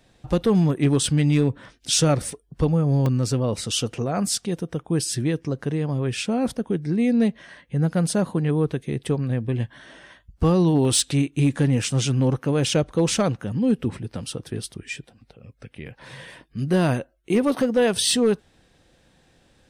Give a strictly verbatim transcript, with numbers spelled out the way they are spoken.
Потом его сменил шарф, по-моему, он назывался шотландский, это такой светло-кремовый шарф, такой длинный, и на концах у него такие темные были полоски, и, конечно же, норковая шапка-ушанка, ну и туфли там соответствующие, там такие. Да, и вот когда я все это